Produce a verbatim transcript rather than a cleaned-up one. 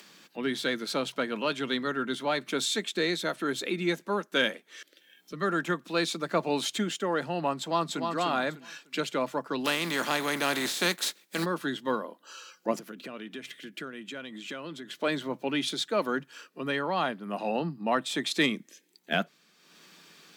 Police say the suspect allegedly murdered his wife just six days after his eightieth birthday. The murder took place in the couple's two-story home on Swanson, Swanson Drive, just off Rucker Lane near Highway ninety-six in Murfreesboro. Rutherford County District Attorney Jennings Jones explains what police discovered when they arrived in the home March sixteenth. At